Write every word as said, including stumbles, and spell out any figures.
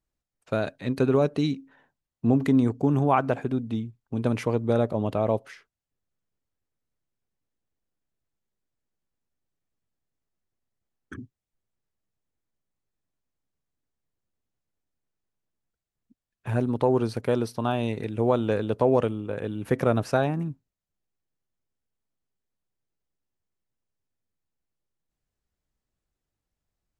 فانت دلوقتي ممكن يكون هو عدى الحدود دي وانت مش واخد بالك او ما تعرفش. هل مطور الذكاء الاصطناعي اللي هو اللي اللي طور ال- الفكرة نفسها يعني؟